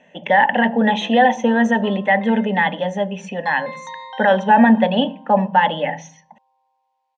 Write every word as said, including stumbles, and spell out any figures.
reconeixia les seves habilitats ordinàries addicionals, però els va mantenir com pàries.